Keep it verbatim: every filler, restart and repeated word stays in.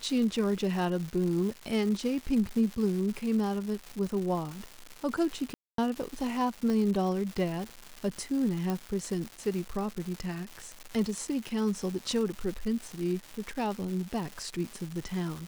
She and Georgia had a boom, and J. Pinkney Bloom came out of it with a wad. Okochee came out of it with a half million dollar debt, a two and a half percent city property tax, and a city council that showed a propensity for travel in the back streets of the town.